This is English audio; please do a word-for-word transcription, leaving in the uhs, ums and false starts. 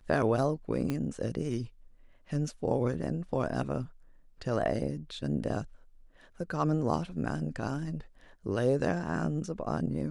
Farewell, Queen, said he, henceforward and forever, till age and death, the common lot of mankind, lay their hands upon you.